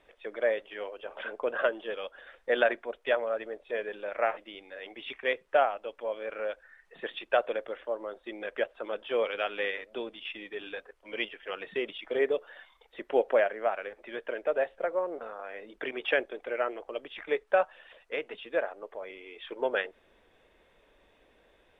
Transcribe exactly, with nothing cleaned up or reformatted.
Ezio Greggio, Gianfranco D'Angelo, e la riportiamo alla dimensione del ride-in in bicicletta dopo aver esercitato le performance in Piazza Maggiore dalle dodici del, del pomeriggio fino alle sedici credo. Si può poi arrivare alle ventidue e trenta ad Estragon, eh, i primi cento entreranno con la bicicletta e decideranno poi sul momento